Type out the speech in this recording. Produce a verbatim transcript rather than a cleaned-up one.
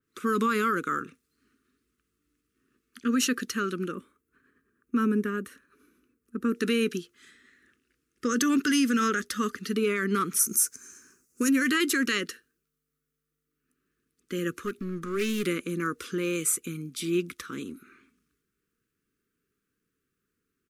For a boy or a girl. I wish I could tell them though, Mum and Dad, about the baby. But I don't believe in all that talking to the air nonsense. When you're dead, you're dead. They'd have put Breda in her place in jig time.